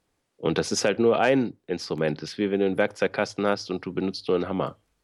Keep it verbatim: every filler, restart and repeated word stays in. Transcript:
Und das ist halt nur ein Instrument. Das ist wie wenn du einen Werkzeugkasten hast und du benutzt nur einen Hammer.